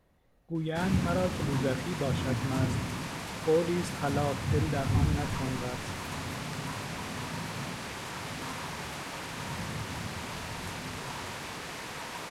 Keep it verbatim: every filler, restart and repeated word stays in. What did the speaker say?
گویند مرا که دوزخی باشد مست، قولیست خلاف دل در آن نتوان بست.